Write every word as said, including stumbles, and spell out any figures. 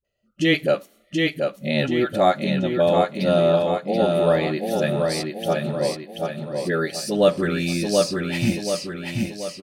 Jacob, Jacob, and we were talking about uh, all variety of things, variety of things, various celebrities, celebrities, celebrities.